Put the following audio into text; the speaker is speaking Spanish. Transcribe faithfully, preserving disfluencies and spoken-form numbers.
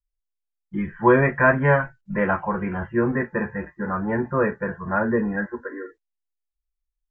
y fue becaria de la Coordinación de Perfeccionamiento de Personal de Nivel Superior.